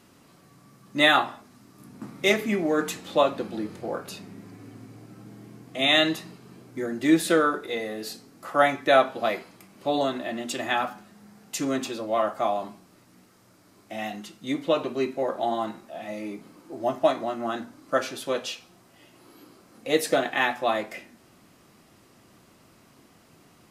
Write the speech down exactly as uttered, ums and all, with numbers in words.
Now, if you were to plug the bleed port and your inducer is cranked up like pulling an inch and a half, two inches of water column, and you plug the bleed port on a one point one one pressure switch, it's going to act like